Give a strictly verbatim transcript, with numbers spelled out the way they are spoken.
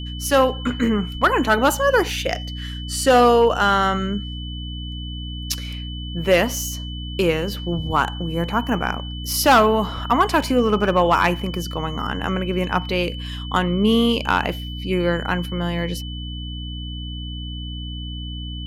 So we're going to talk about some other shit. So um, this is what we are talking about. So I want to talk to you a little bit about what I think is going on. I'm going to give you an update on me. Uh, if you're unfamiliar, just